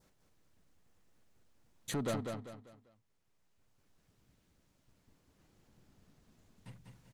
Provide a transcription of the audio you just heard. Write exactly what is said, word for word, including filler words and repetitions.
Chuta. Chuta.